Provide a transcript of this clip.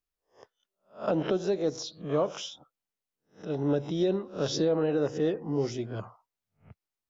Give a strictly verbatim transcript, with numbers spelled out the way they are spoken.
En tots aquests llocs transmetien la seva manera de fer música.